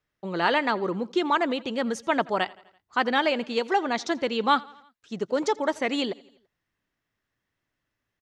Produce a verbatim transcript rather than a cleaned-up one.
உங்களால நான் ஒரு முக்கியமான மீட்டிங்க மிஸ் பண்ண போறேன். அதனால எனக்கு எவ்வளவு நஷ்டம் தெரியுமா? இது கொஞ்சம் கூட சரியில்ல.